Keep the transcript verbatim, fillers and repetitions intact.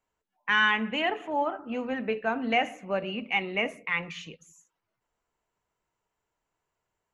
and therefore you will become less worried and less anxious.